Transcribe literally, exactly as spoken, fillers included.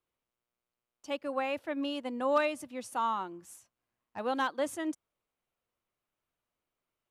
Take away from me the noise of your songs. I will not listen to